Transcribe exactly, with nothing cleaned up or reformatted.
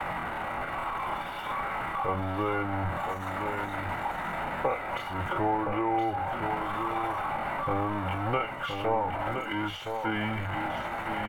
and then, and then back to the corridor, corridor. And next up is the